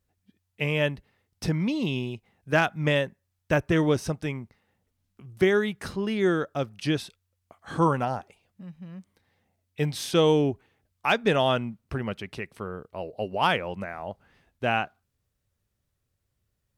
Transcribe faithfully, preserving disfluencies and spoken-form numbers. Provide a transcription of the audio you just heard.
And to me, that meant that there was something very clear of just her and I. Mm-hmm. And so I've been on pretty much a kick for a, a while now that